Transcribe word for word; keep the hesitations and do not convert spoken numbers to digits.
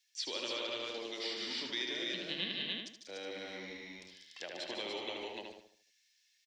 zu einer weiteren Folge Schulubede. Mhm. Ähm, ja, muss man da überhaupt noch